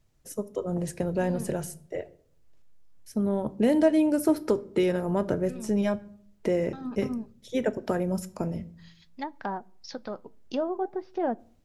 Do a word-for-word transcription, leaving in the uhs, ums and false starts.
ソフトなんですけど、ライノセラうん。スって。そのレンダリングソフトっていうのがまたうん。別にあって、え、うんうん。聞いたことありますかね？なんか、ちょっと、用語としては